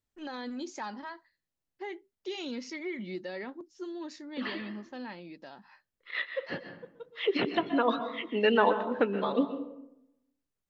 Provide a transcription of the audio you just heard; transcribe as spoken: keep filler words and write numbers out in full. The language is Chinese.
那你想它，它电影是日语的，然后字幕是瑞典语和芬兰语的。你大脑，你的脑子很忙。